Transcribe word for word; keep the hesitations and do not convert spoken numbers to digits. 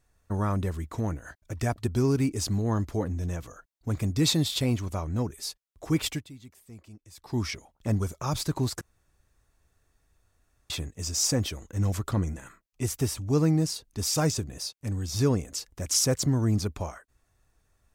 around every corner, adaptability is more important than ever. When conditions change without notice, quick strategic thinking is crucial, and with obstacles, is essential in overcoming them. It's this willingness, decisiveness, and resilience that sets Marines apart.